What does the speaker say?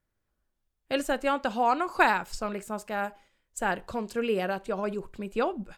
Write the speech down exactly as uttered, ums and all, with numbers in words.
Eller så att jag inte har någon chef som liksom ska så här, kontrollera att jag har gjort mitt jobb.